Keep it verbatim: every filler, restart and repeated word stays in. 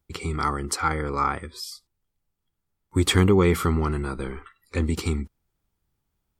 became our entire lives. We turned away from one another and became